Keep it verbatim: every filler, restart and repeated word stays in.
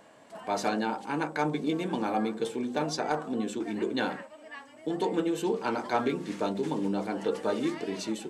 Pasalnya, anak kambing ini mengalami kesulitan saat menyusu induknya. Untuk menyusu, anak kambing dibantu menggunakan dot bayi berisi susu